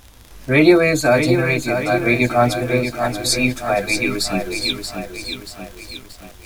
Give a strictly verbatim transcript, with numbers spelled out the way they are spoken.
Radio waves are generated by radio transmitters and received by radio receivers.